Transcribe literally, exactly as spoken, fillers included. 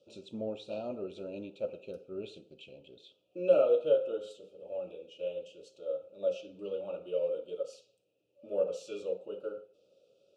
It's more sound, or is there any type of characteristic that changes? No, the characteristic of the horn didn't change, just uh, unless you really want to be able to get a, more of a sizzle quicker.